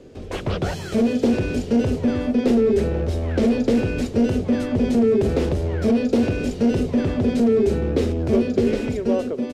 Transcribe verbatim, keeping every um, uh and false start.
Good evening and welcome.